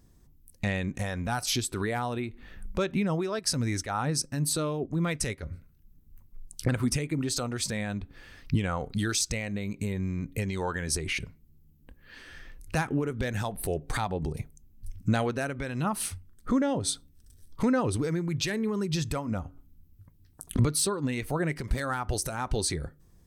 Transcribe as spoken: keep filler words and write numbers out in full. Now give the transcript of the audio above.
And and that's just the reality. But, you know, we like some of these guys, and so we might take them. And if we take them, just understand, you know, you're standing in in the organization. That would have been helpful, probably. Now, would that have been enough? Who knows? Who knows? I mean, we genuinely just don't know. But certainly, if we're going to compare apples to apples here,